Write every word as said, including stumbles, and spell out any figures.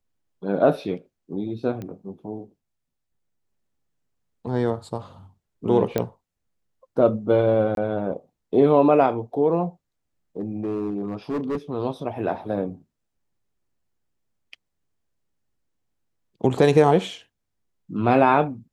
آه، آسيا، دي سهلة المفروض. ايوه صح. دورك ماشي. يلا. طب آه، إيه هو ملعب الكورة اللي مشهور باسم مسرح الأحلام؟ قول تاني كده معلش. ملعب